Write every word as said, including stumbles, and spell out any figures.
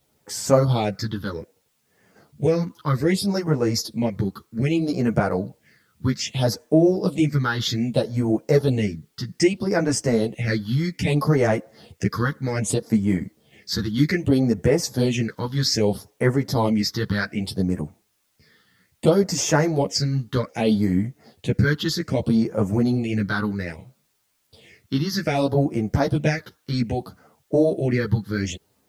So hard to develop? Well, I've recently released my book, Winning the Inner Battle, which has all of the information that you will ever need to deeply understand how you can create the correct mindset for you so that you can bring the best version of yourself every time you step out into the middle. Go to shane watson dot a u to purchase a copy of Winning the Inner Battle now. It is available in paperback, ebook, or audiobook version.